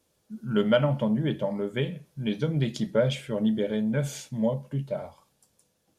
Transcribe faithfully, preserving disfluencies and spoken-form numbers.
Le malentendu étant levé, les hommes d'équipage furent libérés neuf mois plus tard.